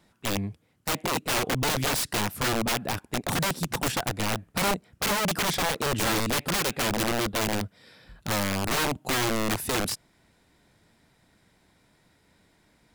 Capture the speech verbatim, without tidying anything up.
kahit na ikaw, oblivious ka from bad acting, ako nakikita ko siya agad. Parang, parang hindi ko siya enjoy. Like, kung ikaw, nanonood ng uh, rom-com films,